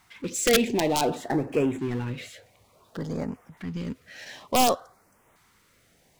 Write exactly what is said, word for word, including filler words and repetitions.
It saved my life and it gave me a life. Brilliant, brilliant. Well,